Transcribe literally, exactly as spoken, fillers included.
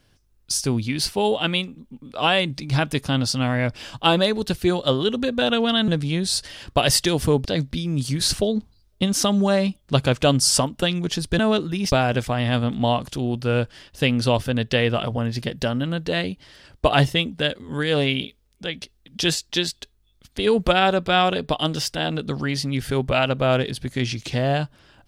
still useful. I mean, I have the kind of scenario, I'm able to feel a little bit better when I'm of use, but I still feel I've been useful in some way, like I've done something which has been oh, at least bad if I haven't marked all the things off in a day that I wanted to get done in a day. But I think that really, like, just just feel bad about it, but understand that the reason you feel bad about it is because you care.